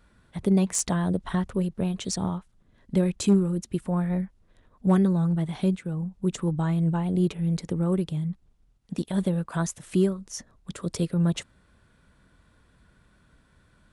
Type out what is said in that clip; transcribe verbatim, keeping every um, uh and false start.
At the next stile, the pathway branches off. There are two roads before her, one along by the hedgerow, which will by and by lead her into the road again, the other across the fields, which will take her much